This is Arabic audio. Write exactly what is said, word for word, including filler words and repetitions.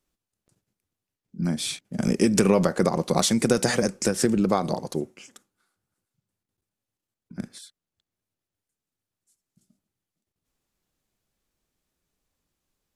ماشي، يعني ادي الرابع كده على طول عشان كده تحرق الترتيب اللي بعده على طول. ماشي.